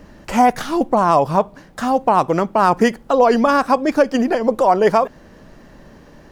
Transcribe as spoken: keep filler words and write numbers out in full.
แค่ข้าวเปล่าครับข้าวเปล่ากับน้ำปลาพริกอร่อยมากครับไม่เคยกินที่ไหนมาก่อนเลยครับ